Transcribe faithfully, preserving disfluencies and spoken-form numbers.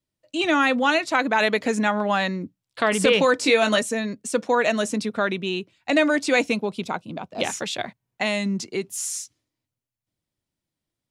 you know, I wanted to talk about it because number one, Cardi B. Support to and listen, support and listen to Cardi B. And number two, I think we'll keep talking about this. Yeah, for sure. And it's,